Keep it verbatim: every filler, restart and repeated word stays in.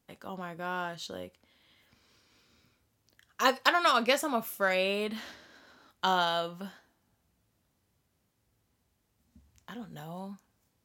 Like, oh my gosh, like, I I don't know, I guess I'm afraid of, I don't know,